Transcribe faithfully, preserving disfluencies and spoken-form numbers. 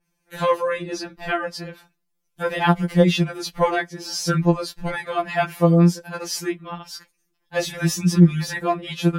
Recovery is imperative, and the application of this product is as simple as putting on headphones and a sleep mask as you listen to music on each of the